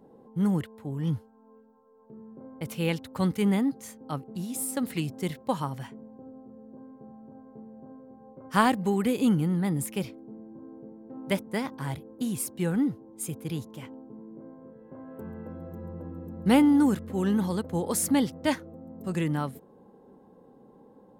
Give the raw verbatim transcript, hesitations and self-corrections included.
Nordpolen. Et helt kontinent av is som flyter på havet. Her bor det ingen mennesker. Dette er isbjørnen sitt rike. Men Nordpolen holder på å smelte på grunn av